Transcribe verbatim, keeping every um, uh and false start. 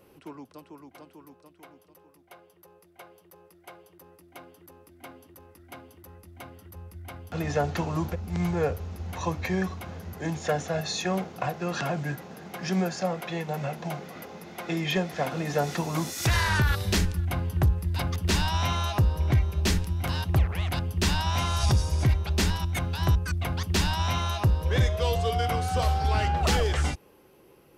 Tourloupe, dans Tourloupe, dans Tourloupe, dans Tourloupe, dans Tourloupe. Les entourloupes me procurent une sensation adorable. Je me sens bien dans ma peau et j'aime faire les entourloupes.